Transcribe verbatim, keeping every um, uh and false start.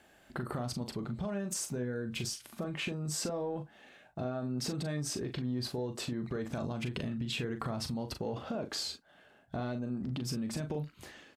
across multiple components. They're just functions. So um, sometimes it can be useful to break that logic and be shared across multiple hooks. Uh, and then gives an example.